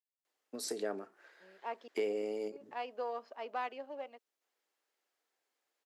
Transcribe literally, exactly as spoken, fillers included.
¿cómo se llama? Aquí Eh, hay dos, hay varios venezolanos